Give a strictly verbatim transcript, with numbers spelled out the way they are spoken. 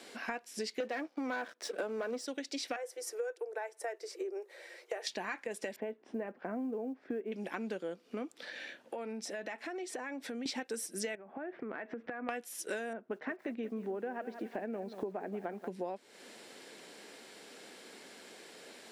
hat, sich Gedanken macht, äh, man nicht so richtig weiß, wie es wird und gleichzeitig eben ja stark ist, der Fels in der Brandung für eben andere. Ne? Und äh, da kann ich sagen, für mich hat es sehr geholfen. Als es damals äh, bekannt gegeben wurde, habe ich die Veränderungskurve an die Wand geworfen.